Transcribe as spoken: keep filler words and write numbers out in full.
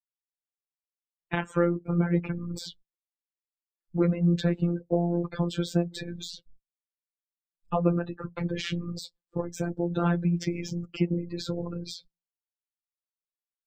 Afro-Americans, women taking oral contraceptives, other medical conditions, for example diabetes and kidney disorders.